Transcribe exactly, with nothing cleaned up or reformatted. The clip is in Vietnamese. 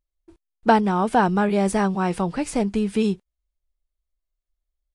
Ba nó và Maria ra ngoài phòng khách xem tivi.